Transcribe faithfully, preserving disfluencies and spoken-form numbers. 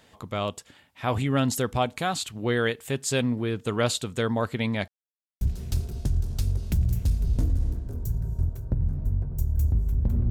about how he runs their podcast, where it fits in with the rest of their marketing activities.